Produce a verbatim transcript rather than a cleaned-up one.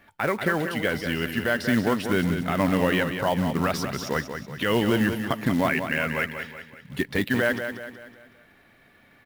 I don't care what you guys do. If your vaccine works, then I don't know why you have a problem with the rest of us. Like, go live your fucking life, man. Like, get, take your vaccine.